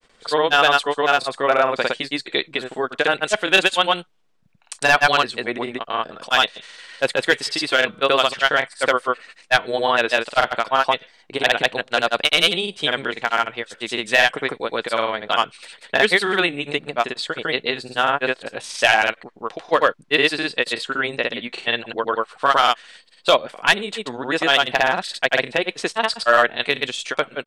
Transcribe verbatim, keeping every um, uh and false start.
Scroll down, scroll down, scroll down. Looks like he's, he's getting work done. Except for this one, that one is waiting on the client. That's that's great to see. So I build on track except for that one that is at the client. Again, I can open up any team member's account here to see exactly what's going on. Now, here's a really neat thing about this screen. It is not just a static report. This is a screen that you can work from. So if I need to reassign tasks, I can take this task card and I can just put